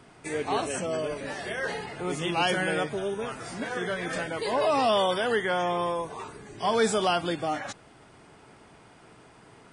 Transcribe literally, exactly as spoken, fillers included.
Awesome. It was lively. Turn it up a little bit? We're going to turn it up. Oh, there we go. Always a lively bunch.